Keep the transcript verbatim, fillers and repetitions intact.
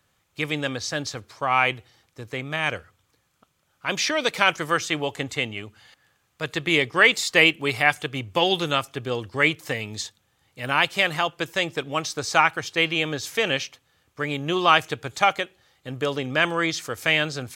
giving them a sense of pride that they matter. I'm sure the controversy will continue, but to be a great state, we have to be bold enough to build great things, and I can't help but think that once the soccer stadium is finished, bringing new life to Pawtucket and building memories for fans and